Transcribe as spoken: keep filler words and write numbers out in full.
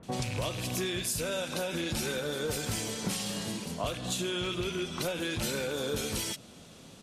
Vakti seherde açılır perde,